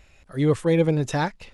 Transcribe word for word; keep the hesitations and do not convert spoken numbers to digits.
Are you afraid of an attack?